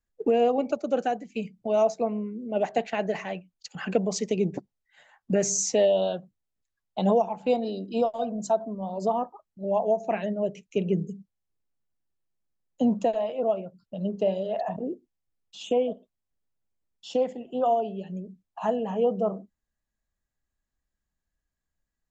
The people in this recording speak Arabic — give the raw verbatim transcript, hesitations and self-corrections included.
وانت تقدر تعدل فيه، واصلا ما بحتاجش اعدل حاجه، تكون حاجات بسيطه جدا. بس يعني هو حرفيا الاي اي من ساعه ما ظهر هو وفر علينا وقت كتير جدا. انت ايه رايك؟ يعني انت شايف شايف الاي اي، يعني هل هيقدر